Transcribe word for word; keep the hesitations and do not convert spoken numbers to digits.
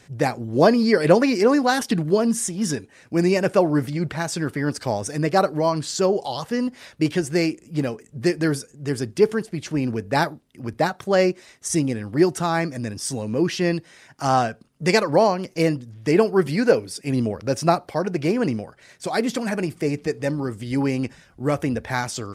that one year, it only, it only lasted one season when the N F L reviewed pass interference calls, and they got it wrong so often because they, you know, th- there's, there's a difference between with that, with that play, seeing it in real time and then in slow motion. Uh, they got it wrong and they don't review those anymore. That's not part of the game anymore. So I just don't have any faith that them reviewing roughing the passer